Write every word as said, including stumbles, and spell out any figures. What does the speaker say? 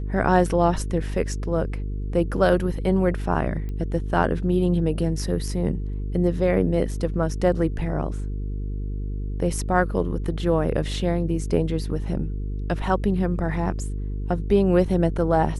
Her eyes lost their fixed look. They glowed with inward fire at the thought of meeting him again so soon, in the very midst of most deadly perils. They sparkled with the joy of sharing these dangers with him, of helping him perhaps, of being with him at the last,